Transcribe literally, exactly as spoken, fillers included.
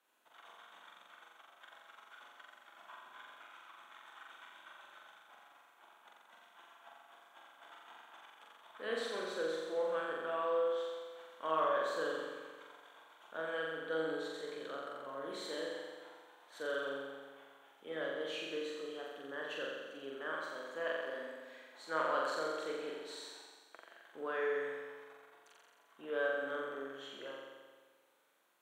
This one says four hundred dollars. Alright, so I've never done this ticket like I've already said. So, yeah, I guess you basically have to match up the amounts like that then. It's not like some tickets where you have numbers, you have